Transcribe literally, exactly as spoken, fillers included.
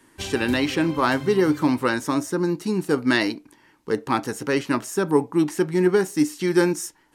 to the nation via video conference on seventeenth of May, with participation of several groups of university students